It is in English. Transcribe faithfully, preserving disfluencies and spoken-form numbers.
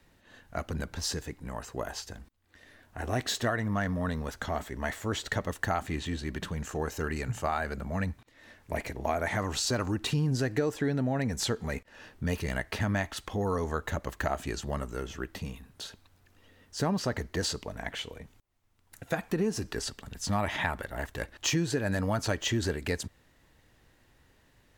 up in the Pacific Northwest. And I like starting my morning with coffee. My first cup of coffee is usually between four thirty and five in the morning. Like it a lot. I have a set of routines I go through in the morning, and certainly making a Chemex pour-over cup of coffee is one of those routines. It's almost like a discipline, actually. In fact, it is a discipline. It's not a habit. I have to choose it, and then once I choose it, it gets